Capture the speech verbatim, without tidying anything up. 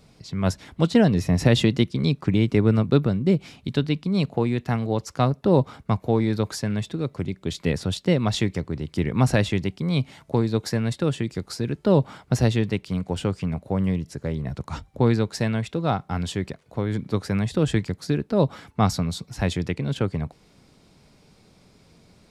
します。もちろんですね、最終的にクリエイティブの部分で意図的にこういう単語を使うと、まあ、こういう属性の人がクリックして、そしてまあ集客できる。まあ、最終的にこういう属性の人を集客すると、まあ、最終的にこう商品の購入率がいいなとか、こういう属性の人があの集客、こういう属性の人を集客すると、まあ、その最終的な商品の